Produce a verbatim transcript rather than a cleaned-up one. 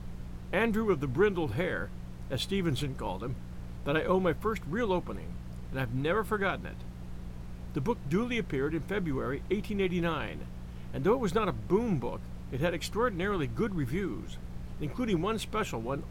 Andrew of the Brindled Hair, as Stevenson called him, that I owe my first real opening, and I've never forgotten it. The book duly appeared in February eighteen eighty-nine, and though it was not a boom book, it had extraordinarily good reviews, including one special one